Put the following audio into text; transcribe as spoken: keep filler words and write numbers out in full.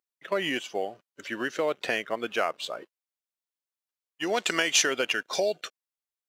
Quite useful if you refill a tank on the job site. You want to make sure that your cold